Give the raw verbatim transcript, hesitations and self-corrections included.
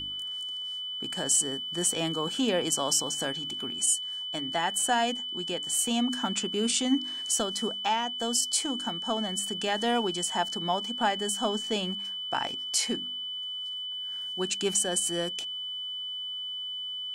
because uh, this angle here is also thirty degrees. And that side, we get the same contribution. So to add those two components together, we just have to multiply this whole thing by two, which gives us a